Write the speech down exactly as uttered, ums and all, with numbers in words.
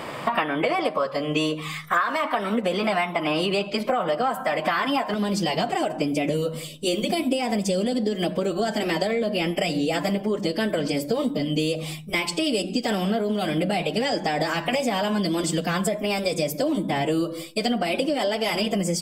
అక్కడ నుండి వెళ్ళిపోతుంది. ఆమె అక్కడ నుండి వెళ్ళిన వెంటనే ఈ వ్యక్తి స్పృహలోకి వస్తాడు. కానీ అతను మనిషిలాగా ప్రవర్తించాడు. ఎందుకంటే అతని చెవులోకి దూరిన పురుగు అతని మెదడులోకి ఎంటర్ అయ్యి అతన్ని పూర్తిగా కంట్రోల్ చేస్తూ ఉంటుంది. నెక్స్ట్ ఈ వ్యక్తి తను ఉన్న రూమ్ లో నుండి బయటికి వెళ్తాడు. అక్కడే చాలా మంది మనుషులు కాన్సర్ట్ ని ఎంజాయ్ చేస్తూ ఉంటారు. ఇతను బయటికి వెళ్ళగానే ఇతని